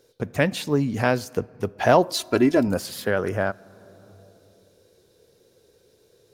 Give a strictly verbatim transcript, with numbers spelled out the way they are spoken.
potentially has the, the pelts, but he doesn't necessarily have